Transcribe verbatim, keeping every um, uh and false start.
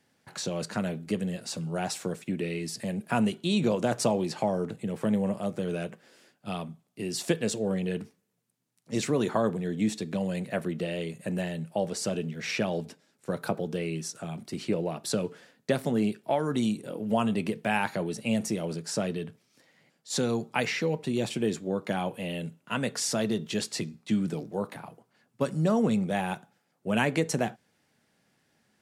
So I was kind of giving it some rest for a few days. And on the ego, that's always hard, you know, for anyone out there that um, is fitness oriented. It's really hard when you're used to going every day and then all of a sudden you're shelved for a couple days um, to heal up. So definitely already wanted to get back. I was antsy. I was excited. So I show up to yesterday's workout and I'm excited just to do the workout, but knowing that when I get to that